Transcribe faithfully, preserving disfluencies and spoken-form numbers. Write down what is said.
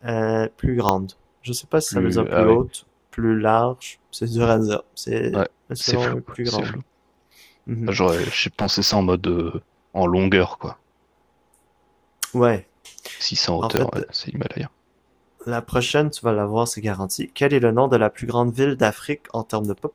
Euh, plus grande. Je sais pas si ça veut dire Plus, plus ah oui, haute, plus large. C'est dur à dire. C'est ouais, c'est selon flou, le plus c'est grande. flou. Mhm. J'aurais, j'ai pensé ça en mode euh, en longueur, quoi. Ouais. Si c'est en En hauteur, ouais, fait, c'est Himalaya. la prochaine, tu vas la voir, c'est garanti. Quel est le nom de la plus grande ville d'Afrique en termes de